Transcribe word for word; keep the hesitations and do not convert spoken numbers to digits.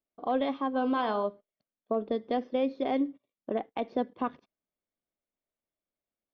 Only half a mile from the destination were the engine packed